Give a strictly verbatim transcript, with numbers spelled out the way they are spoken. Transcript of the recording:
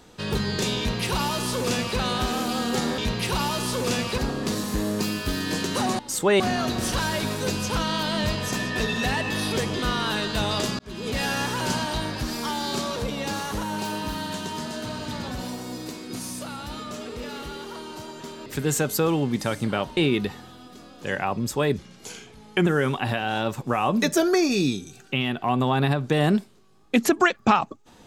Sweet. For this episode, we'll be talking about Suede, their album Suede. In the room, I have Rob. It's a me. And on the line, I have Ben. It's a Britpop.